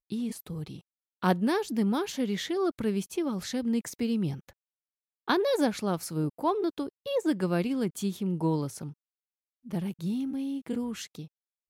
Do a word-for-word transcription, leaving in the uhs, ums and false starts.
и истории. Однажды Маша решила провести волшебный эксперимент. Она зашла в свою комнату и заговорила тихим голосом. «Дорогие мои игрушки,